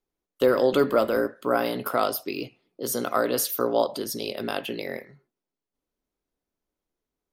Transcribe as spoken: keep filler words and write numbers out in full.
Their older brother, Brian Crosby, is an artist for Walt Disney Imagineering.